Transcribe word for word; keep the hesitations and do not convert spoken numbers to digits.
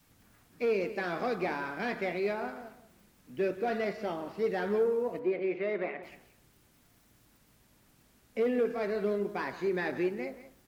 est un regard intérieur de connaissance et d'amour dirigé vers Dieu. Il ne fallait donc pas s'imaginer